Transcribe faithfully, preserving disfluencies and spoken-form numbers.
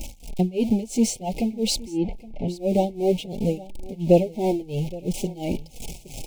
I made Missy slacken her speed and rode on more gently, in better harmony with the night.